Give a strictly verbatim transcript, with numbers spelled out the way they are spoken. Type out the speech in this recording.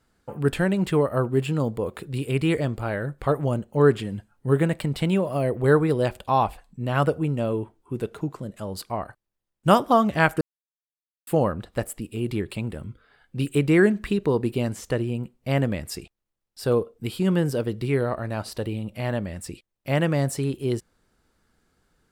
Returning to our original book, The Aedir Empire, Part one, Origin, we're going to continue our, where we left off now that we know who the Cuchulainn elves are. Not long after formed, that's the Aedir kingdom, the Aediran people began studying animancy. So the humans of Aedir are now studying animancy. Animancy is